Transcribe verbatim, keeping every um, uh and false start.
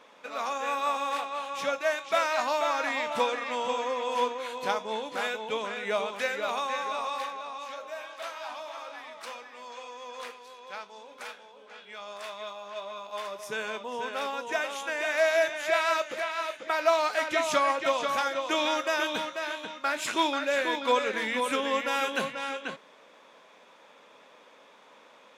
شده بهاری پرنور تموم دنیا دلها شده بهاری پرنور تموم دنیا آسمونا جشن امشب ملائکه شاد و خندونن مشغول گل ریزونن